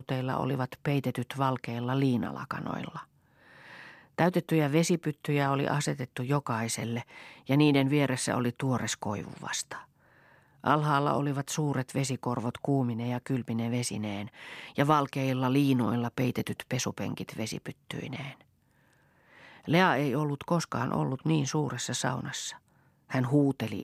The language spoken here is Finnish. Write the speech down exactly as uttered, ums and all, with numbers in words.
lauteilla olivat peitetyt valkeilla liinalakanoilla. Täytettyjä vesipyttyjä oli asetettu jokaiselle ja niiden vieressä oli tuores koivuvasta. Alhaalla olivat suuret vesikorvot kuumine ja kylpine vesineen ja valkeilla liinoilla peitetyt pesupenkit vesipyttyineen. Lea ei ollut koskaan ollut niin suuressa saunassa. Hän huuteli